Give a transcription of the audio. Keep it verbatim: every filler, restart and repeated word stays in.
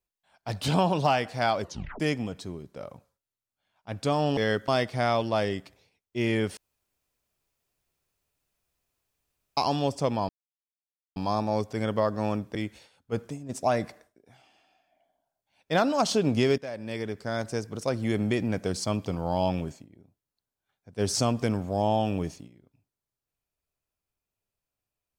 I don't like how it's a stigma to it, though. I don't like how, like, if I almost told my mom I was thinking about going to, but then it's like, and I know I shouldn't give it that negative context, but it's like you admitting that there's something wrong with you, that there's something wrong with you.